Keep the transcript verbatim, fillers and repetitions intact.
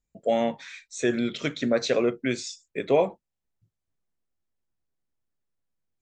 Bon, c'est le truc qui m'attire le plus. Et toi?